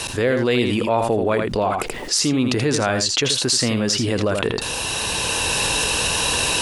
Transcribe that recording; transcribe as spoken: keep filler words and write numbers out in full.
There lay the awful white block, seeming to his eyes just the same as he had left it.